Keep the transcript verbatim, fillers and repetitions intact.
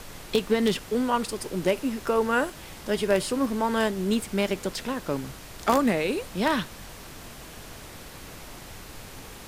Ik ben dus onlangs tot de ontdekking gekomen dat je bij sommige mannen niet merkt dat ze klaarkomen. Oh nee? Ja.